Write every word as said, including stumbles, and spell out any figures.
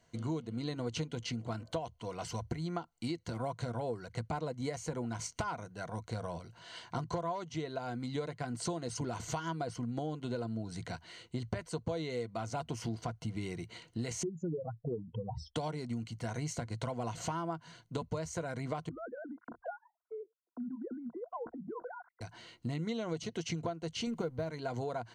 Good millenovecentocinquantotto, la sua prima hit rock and roll, che parla di essere una star del rock and roll. Ancora oggi è la migliore canzone sulla fama e sul mondo della musica. Il pezzo poi è basato su fatti veri, l'essenza del racconto, la storia di un chitarrista che trova la fama dopo essere arrivato in Nel millenovecentocinquantacinque Barry lavora